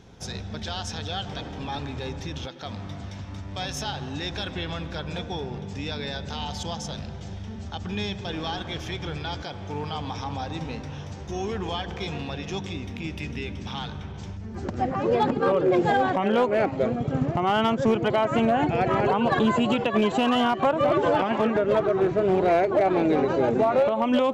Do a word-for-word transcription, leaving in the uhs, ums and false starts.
से पचास हजार तक मांगी गई थी रकम। पैसा लेकर पेमेंट करने को दिया गया था आश्वासन। अपने परिवार के फिक्र न कर कोरोना महामारी में कोविड वार्ड के मरीजों की की थी देखभाल। हम लोग हमारा नाम सूर्य प्रकाश सिंह है, हम ईसीजी टेक्नीशियन है यहाँ पर। हम प्रदर्शन हो रहा है, क्या मांगे लेके? तो हम लोग